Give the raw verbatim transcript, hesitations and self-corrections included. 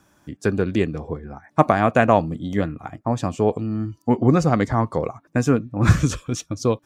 真的练得回来。他本来要带到我们医院来，然后我想说嗯我我那时候还没看到狗啦，但是我那时候想说